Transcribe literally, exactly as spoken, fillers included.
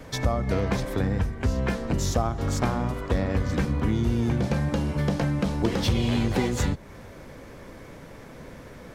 Stardust flakes and socks half dazzling green. With G